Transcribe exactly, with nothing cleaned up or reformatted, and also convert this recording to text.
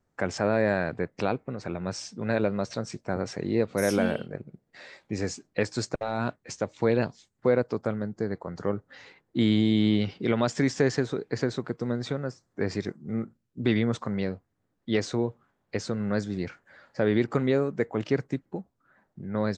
calzada de, de Tlalpan, o sea, la más, una de las más transitadas ahí, afuera de la, Sí, del- dices, esto está, está fuera, fuera totalmente de control. Y, y lo más triste es eso, es eso que tú mencionas, es decir, mm, vivimos con miedo. Y eso, eso no es vivir. O sea, vivir con miedo de cualquier tipo no es